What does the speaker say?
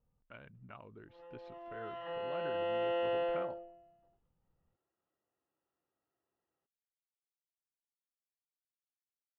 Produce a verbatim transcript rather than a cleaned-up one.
And now there's this affair of the letter to me at the hotel.